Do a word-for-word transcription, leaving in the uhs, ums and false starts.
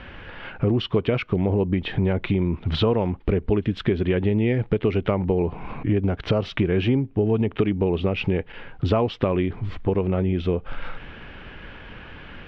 Rusko ťažko mohlo byť nejakým vzorom pre politické zriadenie, pretože tam bol jednak carský režim, pôvodne, ktorý bol značne zaostalý v porovnaní so